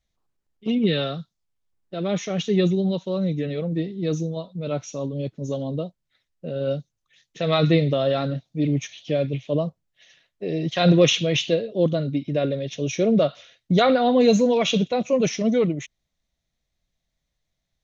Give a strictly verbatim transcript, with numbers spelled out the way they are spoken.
İyi ya. Ya ben şu an işte yazılımla falan ilgileniyorum. Bir yazılıma merak saldım yakın zamanda. Ee, Temeldeyim daha yani bir buçuk iki aydır falan. Ee, kendi başıma işte oradan bir ilerlemeye çalışıyorum da. Yani ama yazılıma başladıktan sonra da şunu gördüm.